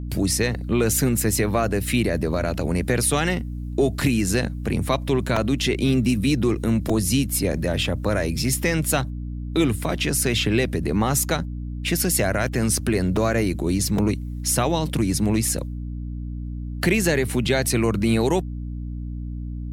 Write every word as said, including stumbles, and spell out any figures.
puse, lăsând să se vadă firea adevărată a unei persoane, o criză, prin faptul că aduce individul în poziția de a-și apăra existența, îl face să-și lepede masca și să se arate în splendoarea egoismului sau altruismului său. Criza refugiaților din Europa